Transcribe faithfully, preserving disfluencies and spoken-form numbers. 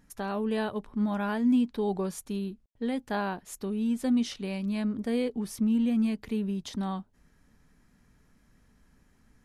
stavlja ob moralni togosti, le-ta stoji za mišljenjem, da je usmiljenje krivično.